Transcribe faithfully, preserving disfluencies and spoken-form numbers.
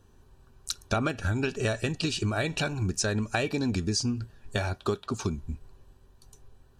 Damit handelt er endlich im Einklang mit seinem eigenen Gewissen, er hat Gott gefunden.